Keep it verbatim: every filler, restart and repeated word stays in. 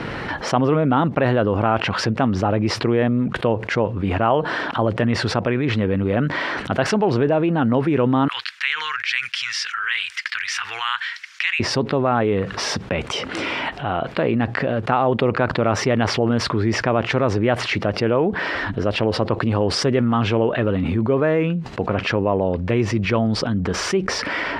Samozrejme mám prehľad o hráčoch, sem tam zaregistrujem, kto čo vyhral, ale tenisu sa príliš nevenujem. A tak som bol zvedavý na nový román od Taylor Jenkins Reid, ktorý sa volá Kerry Sotová je späť. A to je inak tá autorka, ktorá si aj na Slovensku získava čoraz viac čitateľov. Začalo sa to knihou Sedem manželov Evelyn Hugovej, pokračovalo Daisy Jones and the Six,